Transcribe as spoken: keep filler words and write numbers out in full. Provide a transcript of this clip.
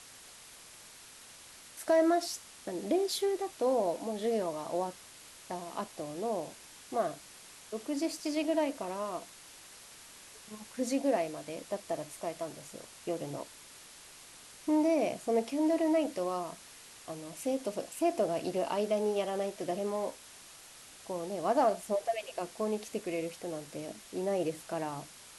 使いました。練習だと、もう授業が終わった後の、まあ、ろくじ、しちじぐらいからくじぐらいまでだったら使えたんですよ、夜の。んで、そのキャンドルナイトは、あの、生徒、生徒がいる間にやらないと誰も、こうね、わざわざそのために学校に来てくれる人なんていないですから、